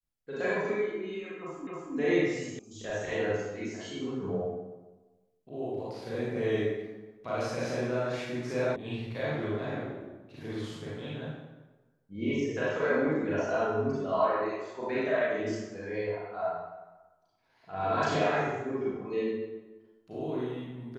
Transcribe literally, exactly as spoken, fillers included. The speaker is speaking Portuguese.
Tanto é que eu fui me aprofundei, assim, assistir a série da Netflix, achei muito bom. Pô, boto fé. É, parece que a série da Netflix é o Henry Cavill, né? O que fez o Superman, né? E isso, essa foi muito engraçado, muito da hora, ele ficou bem característico também, a, a, a Eu achei. maquiagem ficou muito boa nele. Pô, e